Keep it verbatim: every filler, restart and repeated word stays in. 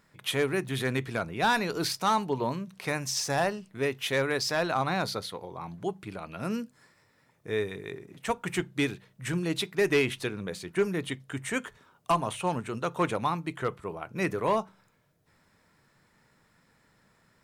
çevre düzeni planı, yani İstanbul'un kentsel ve çevresel anayasası olan bu planın e, çok küçük bir cümlecikle değiştirilmesi. Cümlecik küçük ama sonucunda kocaman bir köprü var. Nedir o?